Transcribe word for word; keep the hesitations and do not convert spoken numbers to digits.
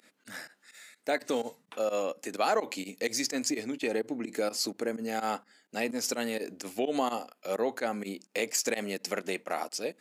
Takto, uh, tie dva roky existencie Hnutia Republika sú pre mňa na jednej strane dvoma rokami extrémne tvrdej práce,